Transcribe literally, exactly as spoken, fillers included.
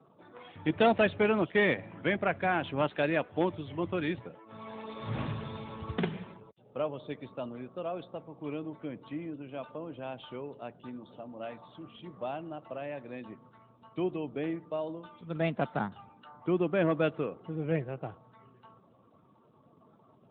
Então tá esperando o quê? Vem pra cá, Churrascaria Pontos dos Motoristas. Para você que está no litoral, está procurando o cantinho do Japão, já achou aqui no Samurai Sushi Bar, na Praia Grande. Tudo bem, Paulo? Tudo bem, Tatá. Tudo bem, Roberto? Tudo bem, Tatá.